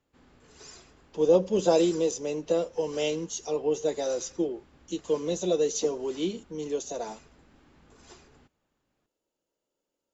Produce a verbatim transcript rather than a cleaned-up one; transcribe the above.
Podeu posar-hi més menta o menys al gust de cadascú, i com més la deixeu bullir millor serà.